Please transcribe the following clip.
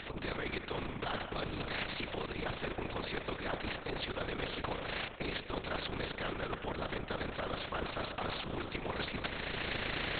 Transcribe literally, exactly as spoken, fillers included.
de reggaetón Bad Bunny sí podría hacer un concierto gratis en Ciudad de México. Esto tras un escándalo por la venta de entradas falsas a su último recital.